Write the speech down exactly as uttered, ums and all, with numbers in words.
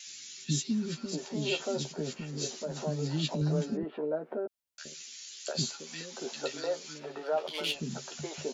Sim, faz com que vai find this conversation letter. Submit the development application.